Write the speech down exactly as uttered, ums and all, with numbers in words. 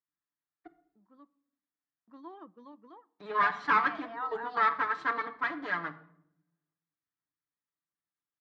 Glu, glu, glu? E eu achava que é, o Glu ela... tava chamando o pai dela.